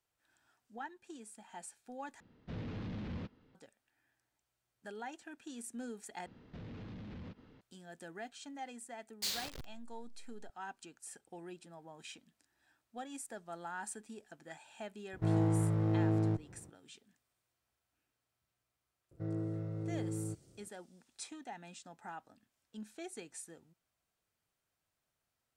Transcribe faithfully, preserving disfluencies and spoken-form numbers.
One piece has four times the other. The lighter piece moves at in a direction that is at the right angle to the object's original motion. What is the velocity of the heavier piece after the explosion? This is a two-dimensional problem. In physics,